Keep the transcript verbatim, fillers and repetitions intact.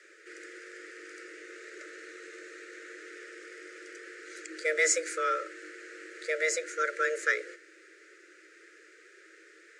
QBasic for QBasic four point five.